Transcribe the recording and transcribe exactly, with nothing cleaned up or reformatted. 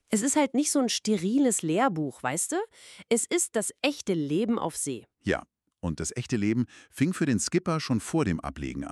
Es ist halt nicht so ein steriles Lehrbuch, weißt du? Es ist das echte Leben auf See. Ja, und das echte Leben fing für den Skipper schon vor dem Ablegen an.